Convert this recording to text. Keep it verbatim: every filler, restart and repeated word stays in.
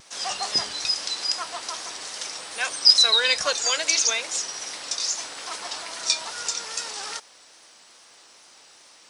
Nope. So we're going to clip one of these wings.